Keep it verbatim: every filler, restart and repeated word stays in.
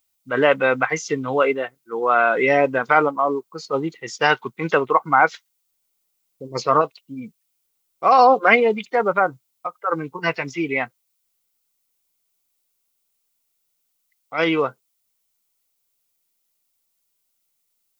بلا ب- بحس ان هو ايه ده اللي هو يا ده فعلا اه القصه دي تحسها كنت انت بتروح معاه في في مسارات كتير. اه اه ما هي دي كتابه فعلا اكتر من كونها تمثيل يعني. ايوه